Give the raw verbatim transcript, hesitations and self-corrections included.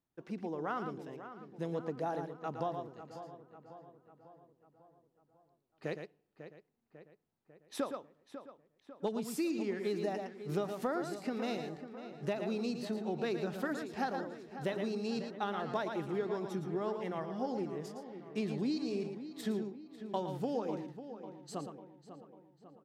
the people around him think than what the God above him thinks. Okay? So, what we see here is that the first command that we need to obey, the first pedal that we need on our bike if we are going to grow in our holiness, is we need to avoid something.